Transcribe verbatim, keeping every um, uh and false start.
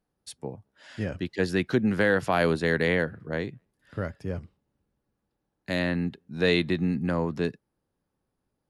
possible. Yeah. Because they couldn't verify it was air to air, right? Correct. Yeah. And they didn't know that